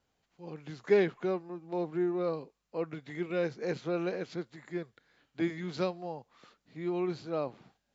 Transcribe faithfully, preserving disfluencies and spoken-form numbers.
Oh, this guy come more very well. Order chicken rice as well as extra chicken. Then you some more. He always laugh.